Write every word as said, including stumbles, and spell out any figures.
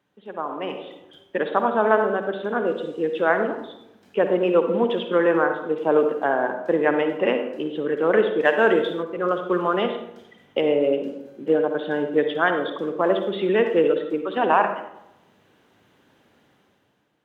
Se va un mes, pero estamos hablando de una persona de ochenta y ocho años que ha tenido muchos problemas de salud uh, previamente y sobre todo respiratorios, no tiene los pulmones eh, de una persona de dieciocho años, con lo cual es posible que los tiempos se alarguen.